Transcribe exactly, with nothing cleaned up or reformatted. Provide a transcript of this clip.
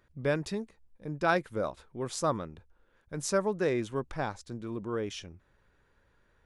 Bentinck and Dykvelt were summoned, and several days were passed in deliberation.